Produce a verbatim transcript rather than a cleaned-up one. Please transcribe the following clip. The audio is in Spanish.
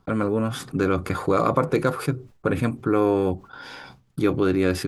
algunos de los que he jugado. Aparte de Cuphead, por ejemplo, yo podría decir